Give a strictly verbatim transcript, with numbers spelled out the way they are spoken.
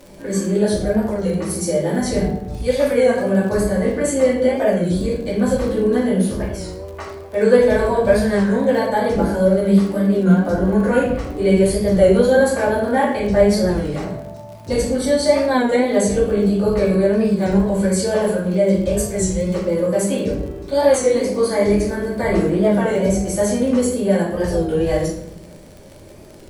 preside la Suprema Corte de Justicia de la Nación y es referida como la apuesta del presidente para dirigir el más alto tribunal de nuestro país. Perú declaró como persona non grata al embajador de México en Lima, Pablo Monroy, y le dio setenta y dos horas para abandonar el país sudamericano. La expulsión se enmarca en el asilo político que el gobierno mexicano ofreció a la familia del expresidente Pedro Castillo, toda vez que la esposa del exmandatario, Lilia Paredes, está siendo investigada por las autoridades